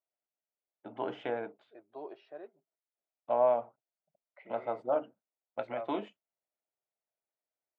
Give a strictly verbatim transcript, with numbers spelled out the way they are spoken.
الضوء الشارد. الضوء الشارد؟ آه، ما أوكي. تهزرش، ما لأ، سمعتوش؟